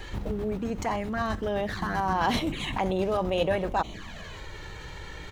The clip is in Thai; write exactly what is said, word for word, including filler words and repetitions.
อุ้ยดีใจมากเลยค่ะ อันนี้รวมเมย์ด้วยหรือเปล่า